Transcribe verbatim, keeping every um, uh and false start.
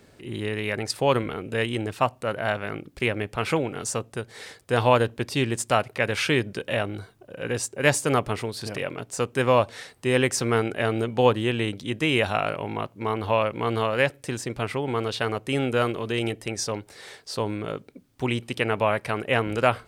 i regeringsformen. Det innefattar även premiepensionen, så att det, det har ett betydligt starkare skydd än rest, resten av pensionssystemet. Ja. Så att det, var, det är liksom en, en borgerlig idé här om att man har, man har rätt till sin pension, man har tjänat in den och det är ingenting som, som politikerna bara kan ändra